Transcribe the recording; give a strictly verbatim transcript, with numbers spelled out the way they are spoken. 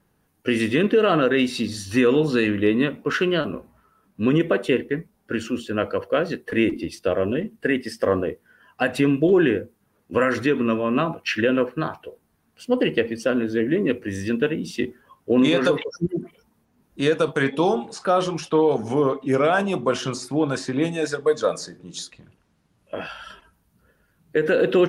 Президент Ирана Раиси сделал заявление Пашиняну. Мы не потерпим присутствие на Кавказе третьей стороны, третьей страны, а тем более враждебного нам членов НАТО. Смотрите официальное заявление президента Раиси. Он и, это, и это при том, скажем, что в Иране большинство населения азербайджанцы этнические. Это, это